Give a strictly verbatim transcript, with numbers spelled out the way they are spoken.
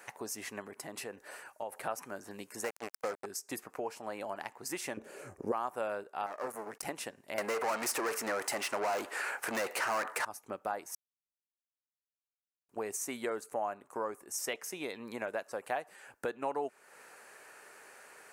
acquisition and retention of customers, and executives focus disproportionately on acquisition rather uh, over retention, and thereby misdirecting their attention away from their current customer base. Where C E Os find growth sexy, and you know that's okay, but not all